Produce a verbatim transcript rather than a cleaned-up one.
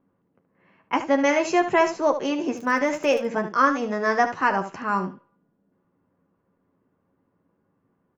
As the militia press swooped in, his mother stayed with an aunt in another part of town.